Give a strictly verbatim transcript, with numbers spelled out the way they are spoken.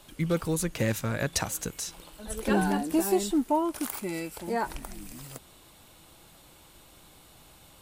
übergroße Käfer ertastet. Also ganz, ganz das ist ein Borkenkäfer. Ja.